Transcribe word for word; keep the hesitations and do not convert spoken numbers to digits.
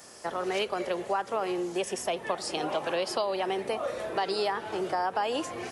Error médico entre un cuatro y un dieciséis por ciento, pero eso obviamente varía en cada país.